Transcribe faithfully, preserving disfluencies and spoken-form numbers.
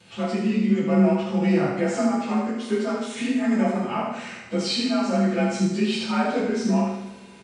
Strategie gegenüber Nordkorea. Gestern hat Trump getwittert, viel hänge davon ab, dass China seine Grenzen dicht halte, bis Nordkorea